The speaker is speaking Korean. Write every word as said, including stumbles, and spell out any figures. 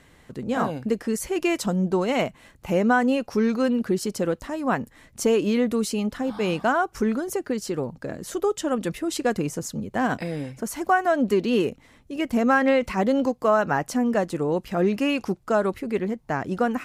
거든요. 네. 근데 그 세계 전도에 대만이 굵은 글씨체로 타이완, 제일 도시인 타이베이가 아. 붉은색 글씨로 그러니까 수도처럼 좀 표시가 돼 있었습니다. 네. 그래서 세관원들이 이게 대만을 다른 국가와 마찬가지로 별개의 국가로 표기를 했다. 이건